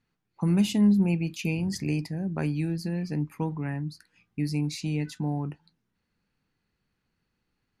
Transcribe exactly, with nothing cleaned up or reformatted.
Permissions may be changed later by users and programs using chmod.